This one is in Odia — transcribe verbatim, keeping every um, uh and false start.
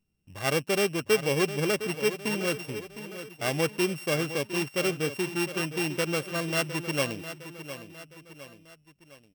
ଭାରତର ଗୋଟେ ବହୁତ ଭଲ କ୍ରିକେଟ ଟିମ୍ ଅଛି। ଆମ ଟିମ୍ ଶହେ ସତେଇଶ ଥର ବେଶୀ ଟି ଟ୍ୱେଣ୍ଟି ଇଣ୍ଟରନ୍ୟାସନାଲ ମ୍ୟାଚ୍ ଜିତିଲାଣି।